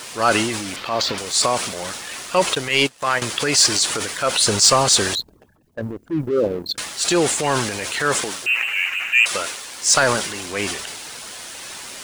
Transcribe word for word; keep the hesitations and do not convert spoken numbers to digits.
Roddy, the possible sophomore, helped a maid find places for the cups and saucers, and the three girls, still formed in a careful but silently waited.